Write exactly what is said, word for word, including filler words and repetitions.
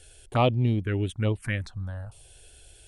God knew there was no phantom there.